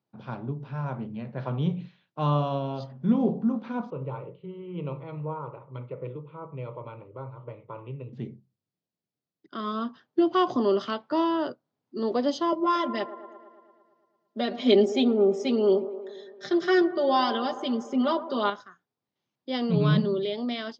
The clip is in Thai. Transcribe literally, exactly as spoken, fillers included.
ผ่านรูปภาพ อย่างเงี้ย แต่คราวนี้ เอ่อ ใช่ รูป รูปภาพส่วนใหญ่ที่น้องแอ้มวาดอะ มันจะเป็นรูปภาพแนวประมาณไหนบ้างครับ? แบ่งปันนิดหนึ่งสิ อ๋อ รูปภาพของหนูเหรอคะ ก็ หนูก็จะชอบวาดแบบ แบบเห็นสิ่ง สิ่งข้าง ๆ ตัว หรือว่าสิ่ง สิ่งรอบตัวอะค่ะ อย่างหนอูือฮอะ ึ หนูเลี้ยงแมว ใช่